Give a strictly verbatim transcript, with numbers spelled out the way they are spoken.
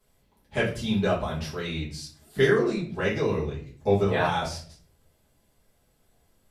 have teamed up on trades fairly regularly over the yeah. last